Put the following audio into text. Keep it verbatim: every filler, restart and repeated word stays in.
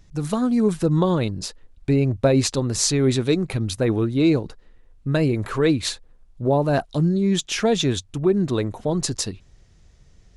The value of the mines, being based on the series of incomes they will yield, may increase, while their unused treasures dwindle in quantity.